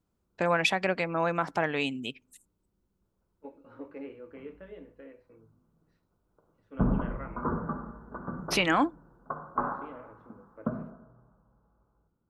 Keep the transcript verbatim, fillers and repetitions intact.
Pero bueno, ya creo que me voy más para lo indie. O- ok, ok, está bien, está, es, un- es una buena rama. ¿Sí, no? Sí, ah, sí, me parece.